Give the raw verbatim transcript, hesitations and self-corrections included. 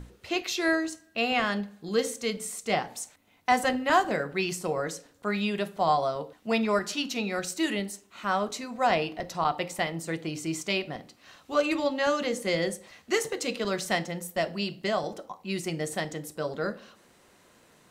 pictures, and listed steps as another resource for you to follow when you're teaching your students how to write a topic sentence or thesis statement. What you will notice is this particular sentence that we built using the sentence builder